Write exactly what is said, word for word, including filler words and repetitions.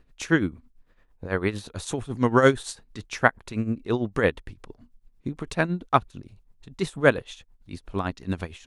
True, there is a sort of morose, detracting, ill-bred people who pretend utterly to disrelish these polite innovations.